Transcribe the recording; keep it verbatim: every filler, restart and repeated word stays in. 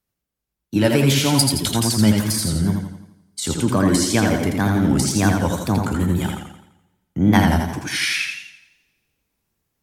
Il avait les chances de transmettre son nom, surtout quand le sien était un nom aussi important que le mien, Nalapouche.